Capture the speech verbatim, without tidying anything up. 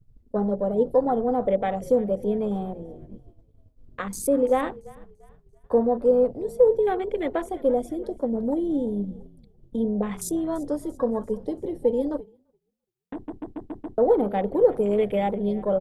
Cuando por ahí como alguna preparación que tiene mm, acelga, como que, no sé, últimamente me pasa que la siento como muy invasiva, entonces como que estoy prefiriendo, pero bueno, calculo que debe quedar bien con